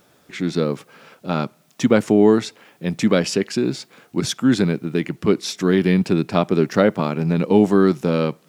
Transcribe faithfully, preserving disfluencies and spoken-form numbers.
Pictures of uh, two by fours and two by sixes with screws in it that they could put straight into the top of their tripod, and then over the